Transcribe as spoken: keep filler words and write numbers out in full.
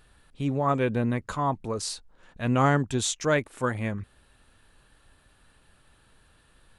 He wanted an accomplice, an arm to strike for him.